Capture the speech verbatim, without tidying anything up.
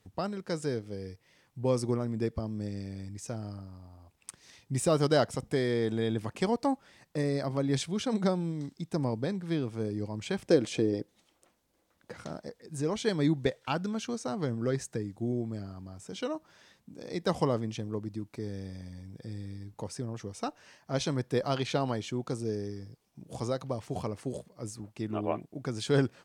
פאנל כזה, ובועז גולן מדי פעם ניסה, ניסה, אתה יודע, קצת לבקר אותו, אבל ישבו שם גם איתמר בן גביר ויורם שפטל, שככה, זה לא שהם היו בעד מה שהוא עשה, והם לא הסתייגו מהמעשה שלו, היית יכול להבין שהם לא בדיוק כועסים על מה שהוא עשה. היה שם את ארי שמאי, שהוא כזה, הוא חזק בהפוך על הפוך, אז הוא כאילו, הוא כזה שואל,